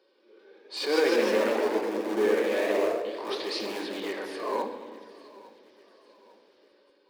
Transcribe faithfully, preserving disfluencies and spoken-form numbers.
Zer egin beharko dugu gure herria ikustezin ez bilakatzeko?